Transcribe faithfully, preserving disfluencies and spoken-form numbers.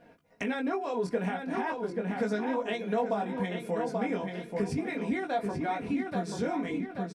And I knew what was going to have to happen because I knew ain't nobody paying for his meal because he didn't hear that from God. He's presuming